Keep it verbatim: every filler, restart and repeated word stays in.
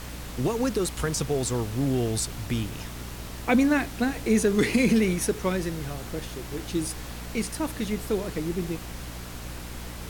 What would those principles or rules be? I mean, that that is a really surprisingly hard question, which is it's tough because you'd thought, okay, you've been doing